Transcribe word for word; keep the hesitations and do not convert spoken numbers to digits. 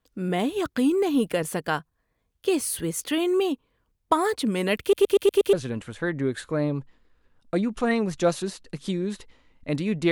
मैं यकीन नहीं कर सका कि स्विस ट्रेन में पाँच मिनट की The president was heard to exclaim, "Are you playing with justice, accused? And do you dare